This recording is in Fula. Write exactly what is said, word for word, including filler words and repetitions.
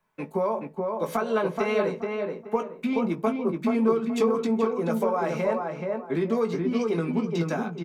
ko ko fallantere pot piindi baɗɗo piindol cewtingol ina fawa hen ridoji ɗi ina guddita